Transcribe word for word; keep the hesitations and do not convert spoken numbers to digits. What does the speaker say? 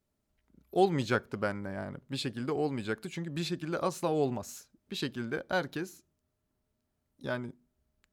olmayacaktı benimle yani. Bir şekilde olmayacaktı. Çünkü bir şekilde asla olmaz. Bir şekilde herkes yani